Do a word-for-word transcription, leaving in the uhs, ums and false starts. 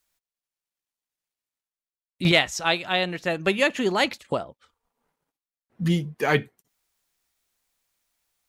Yes, I, I understand. But you actually liked twelve. We, I